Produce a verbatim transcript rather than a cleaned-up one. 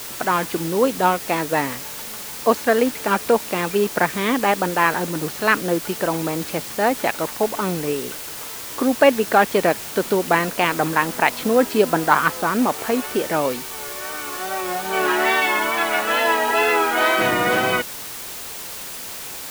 ផ្ដល់ជំនួយដល់កាហ្សាអូស្ត្រាលីថ្កោលទោសការវាយប្រហារដែលបណ្ដាលឲ្យមនុស្សស្លាប់នៅទីក្រុង Manchester ចក្រភពអង់គ្លេសគ្រូពេទ្យវិកលចរិតទទួលបានការដំឡើងប្រាក់ឈ្នួលជាបណ្ដោះអាសន្ន ยี่สิบเปอร์เซ็นต์ ។